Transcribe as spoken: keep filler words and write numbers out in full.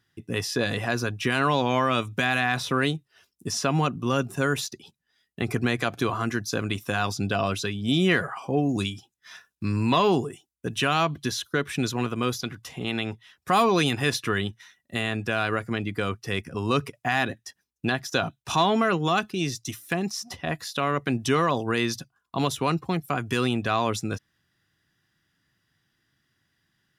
they say, has a general aura of badassery, is somewhat bloodthirsty, and could make up to one hundred seventy thousand dollars a year. Holy moly. The job description is one of the most entertaining, probably in history, and uh, I recommend you go take a look at it. Next up, Palmer Luckey's defense tech startup Endural raised almost one point five billion dollars in the